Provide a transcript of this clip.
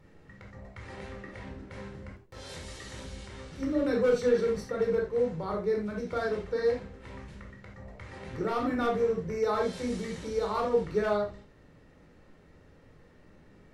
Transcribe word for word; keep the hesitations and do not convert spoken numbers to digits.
ಇನ್ನು negotiations ನಡೀಬೇಕು, bargain ನಡೀತಾ ಇರುತ್ತೆ. ಗ್ರಾಮೀಣಾಭಿವೃದ್ಧಿ, ಐ ಟಿ ಬಿ ಟಿ, ಆರೋಗ್ಯ,